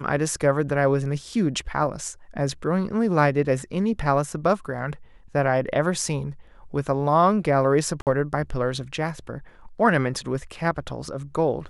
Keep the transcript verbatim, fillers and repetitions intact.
I discovered that I was in a huge palace, as brilliantly lighted as any palace above ground that I had ever seen, with a long gallery supported by pillars of jasper, ornamented with capitals of gold.